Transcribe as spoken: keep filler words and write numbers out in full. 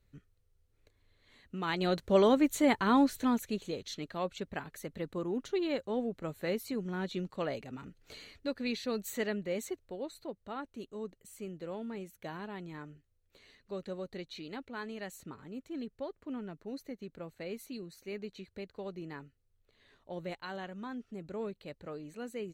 Manje od polovice australskih liječnika opće prakse preporučuje ovu profesiju mlađim kolegama, dok više od sedamdeset posto pati od sindroma izgaranja. Gotovo trećina planira smanjiti ili potpuno napustiti profesiju u sljedećih pet godina. Ove alarmantne brojke proizlaze iz